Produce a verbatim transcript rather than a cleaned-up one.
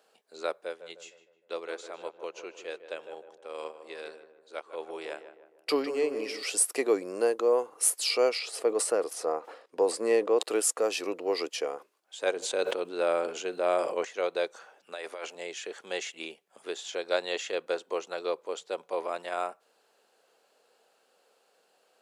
zapewnić dobre samopoczucie temu, kto je zachowuje. Czujniej niż wszystkiego innego strzeż swego serca, bo z niego tryska źródło życia. Serce to dla Żyda ośrodek najważniejszych myśli. Wystrzeganie się bezbożnego postępowania